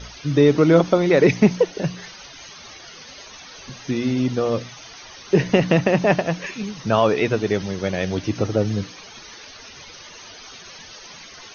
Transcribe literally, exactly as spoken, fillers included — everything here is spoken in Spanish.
de problemas familiares. Sí, no. No, esa sería muy buena, es muy chistosa también.